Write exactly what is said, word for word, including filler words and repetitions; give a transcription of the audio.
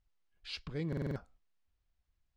Springen.